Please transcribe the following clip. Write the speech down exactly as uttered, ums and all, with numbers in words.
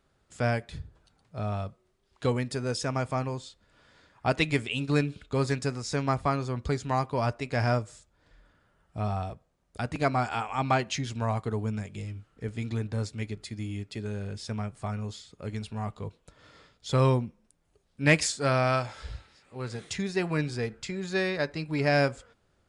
fact, uh, go into the semifinals. I think if England goes into the semifinals and plays Morocco, I think I have. Uh, I think I might. I, I might choose Morocco to win that game if England does make it to the to the semifinals against Morocco. So next, uh, what is it? Tuesday, Wednesday. Tuesday, I think we have